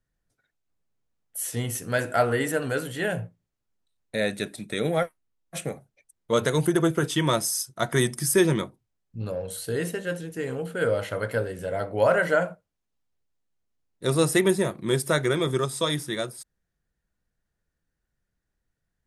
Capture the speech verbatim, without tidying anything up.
Sim, sim. Mas a laser é no mesmo dia? É dia trinta e um, acho, meu. Vou até conferir depois pra ti, mas acredito que seja, meu. Não sei se é dia trinta e um, foi. Eu achava que a laser era agora já. Eu só sei, mas assim, ó, meu Instagram, meu, virou só isso, tá ligado?